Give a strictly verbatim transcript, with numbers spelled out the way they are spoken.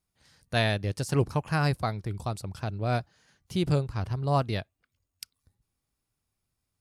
แต่เดี๋ยวจะสรุปคร่าวๆให้ฟังถึงความสำคัญว่าที่เพิงผาถ้ำลอดเนี่ย